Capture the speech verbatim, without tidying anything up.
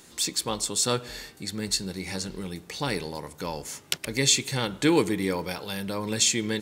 six months or so, he's mentioned that he hasn't really played a lot of golf. I guess you can't do a video about Lando unless you mention